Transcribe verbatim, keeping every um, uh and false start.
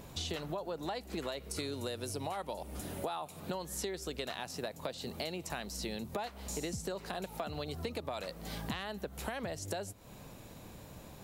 What would life be like to live as a marble? Well, no one's seriously going to ask you that question anytime soon, but it is still kind of fun when you think about it. And the premise does